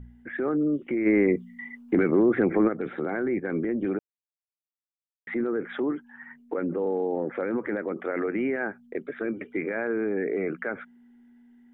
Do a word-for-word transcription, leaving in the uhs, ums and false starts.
Que, que me produce en forma personal, y también yo creo que el vecino del sur, cuando sabemos que la Contraloría empezó a investigar el caso